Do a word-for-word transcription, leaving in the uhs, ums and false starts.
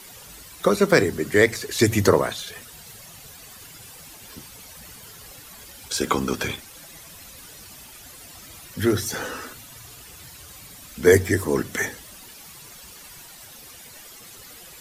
Cosa farebbe Jax se ti trovasse? Secondo te? Giusto. Vecchie colpe.